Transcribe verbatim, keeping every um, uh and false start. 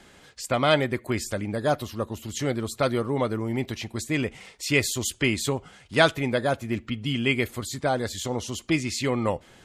Stamane, ed è questa, l'indagato sulla costruzione dello stadio a Roma del Movimento cinque Stelle si è sospeso, gli altri indagati del P D, Lega e Forza Italia si sono sospesi sì o no.